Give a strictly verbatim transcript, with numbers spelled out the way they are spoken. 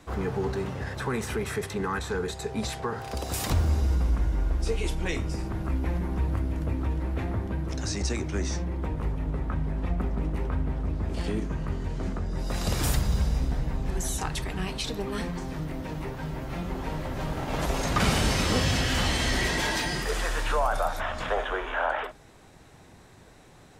We aboard the twenty-three fifty-nine service to Eastborough. Tickets, please. Can I see your ticket, please? Thank you. It was such a great night. You should have been there. This is the driver. Thinks we uh,